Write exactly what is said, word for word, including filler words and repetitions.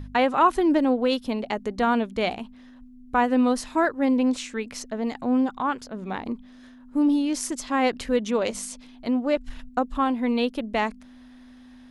I have often been awakened at the dawn of day by the most heart-rending shrieks of an own aunt of mine, whom he used to tie up to a joist and whip upon her naked back